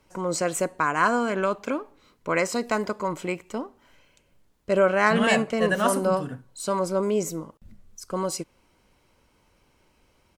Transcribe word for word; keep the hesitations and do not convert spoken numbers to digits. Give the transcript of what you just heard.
como un ser separado del otro, por eso hay tanto conflicto, pero realmente no, en el fondo somos lo mismo. Es como si